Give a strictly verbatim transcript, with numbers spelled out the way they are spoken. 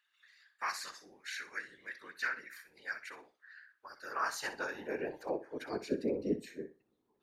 巴斯湖是位于美国加利福尼亚州马德拉县的一个人口普查指定地区。